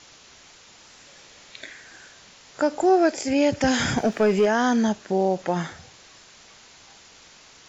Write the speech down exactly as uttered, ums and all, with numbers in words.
какого цвета у павиана попа